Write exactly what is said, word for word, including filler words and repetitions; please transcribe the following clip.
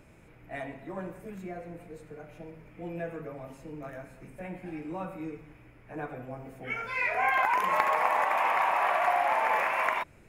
And your enthusiasm for this production will never go unseen by us. We thank you, we love you, and have a wonderful night.